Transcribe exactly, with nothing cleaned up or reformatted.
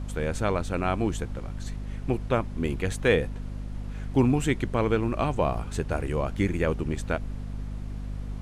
ja salasanaa muistettavaksi. Mutta minkäs teet? Kun musiikkipalvelun avaa, se tarjoaa kirjautumista